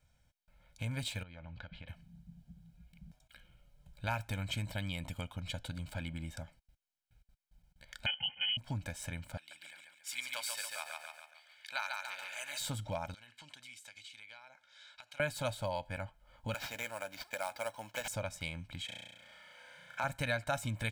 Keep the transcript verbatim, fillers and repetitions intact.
E invece ero io a non capire. L'arte non c'entra niente col concetto di infallibilità. Non punta a essere infallibile, si limita a osservare. L'arte è nel suo sguardo, nel punto di vista che ci regala attraverso la sua opera, ora sereno, ora disperato, ora complessa, ora semplice. Arte e realtà si intrecciano